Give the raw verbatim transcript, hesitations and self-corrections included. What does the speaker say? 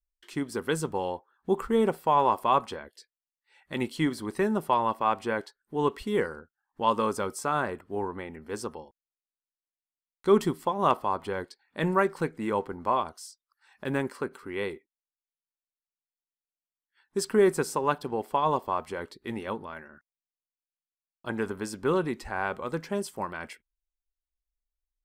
cubes are visible will create a fall-off object. Any cubes within the fall-off object will appear, while those outside will remain invisible. Go to Fall-Off Object and right-click the open box, and then click Create. This creates a selectable fall-off object in the outliner. Under the Visibility tab are the transform attributes.